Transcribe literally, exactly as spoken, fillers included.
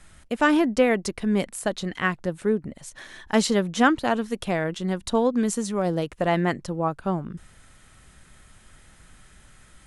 If I had dared to commit such an act of rudeness, I should have jumped out of the carriage and have told Missus Roylake that I meant to walk home.